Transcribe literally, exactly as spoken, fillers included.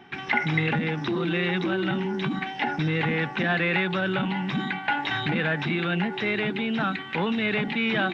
मेरे भोले बलम, मेरे प्यारे रे बलम, मेरा जीवन तेरे बिना, ओ मेरे पिया